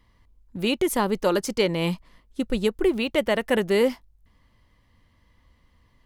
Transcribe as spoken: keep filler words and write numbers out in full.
வீட்டு சாவி தொலைச்சிட்டேனே, இப்ப எப்படி வீட்ட திறக்கறது?